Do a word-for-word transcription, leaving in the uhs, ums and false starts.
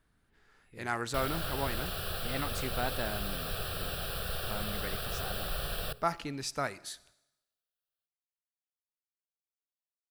in Arizona. How are you, mate? Yeah, not too bad. Um, I'm ready for Saturday. Back in the States,